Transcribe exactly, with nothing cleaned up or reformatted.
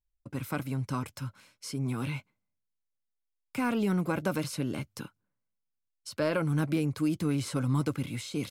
per farvi un torto, signore». Carlion guardò verso il letto. «Spero non abbia intuito il solo modo per riuscirci».